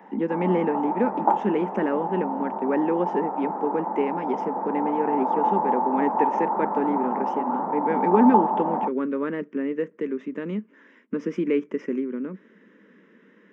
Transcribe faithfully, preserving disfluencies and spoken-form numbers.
Yo también leí los libros, incluso leí hasta La voz de los muertos. Igual luego se desvía un poco el tema y ya se pone medio religioso, pero como en el tercer, cuarto libro recién, ¿no? Igual me gustó mucho cuando van al planeta este Lusitania. No sé si leíste ese libro, ¿no?